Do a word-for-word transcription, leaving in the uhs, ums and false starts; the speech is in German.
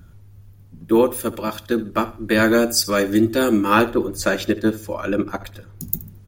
Dort verbrachte Babberger zwei Winter, malte und zeichnete vor allem Akte.